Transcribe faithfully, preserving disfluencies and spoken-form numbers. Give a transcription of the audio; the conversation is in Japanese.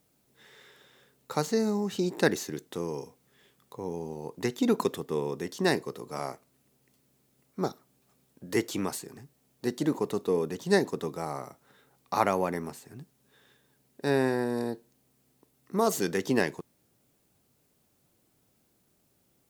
風邪をひいたりすると、こうできることとできないことがまあできますよね。できることとできないことが現れますよね。えー、まずできないこと